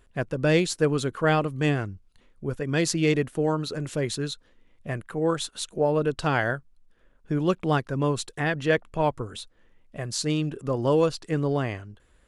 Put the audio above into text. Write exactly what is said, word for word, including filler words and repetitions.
At the base there was a crowd of men, with emaciated forms and faces, and coarse, squalid attire, who looked like the most abject paupers, and seemed the lowest in the land.